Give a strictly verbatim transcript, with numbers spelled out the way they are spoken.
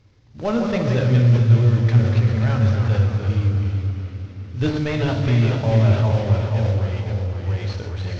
One of the things that, I mean, that we're kind of kicking around is that the, the, this may not be all that helpful at all rate, race that we're seeing